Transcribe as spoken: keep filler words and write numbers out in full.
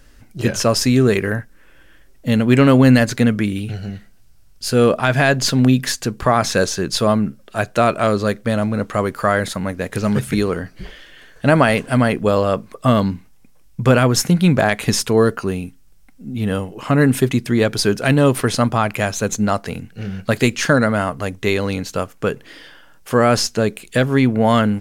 Yeah. It's I'll see you later. And we don't know when that's going to be. Mm-hmm. So I've had some weeks to process it. So I'm, I thought I was like, man, I'm going to probably cry or something like that because I'm a feeler. And I might, I might well up. Um, but I was thinking back historically, you know, one hundred fifty-three episodes. I know for some podcasts that's nothing. Mm. Like they churn them out like daily and stuff. But for us, like every one